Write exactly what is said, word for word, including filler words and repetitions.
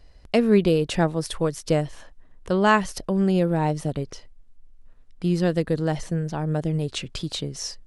Every day travels towards death. The last only arrives at it. These are the good lessons our Mother Nature teaches.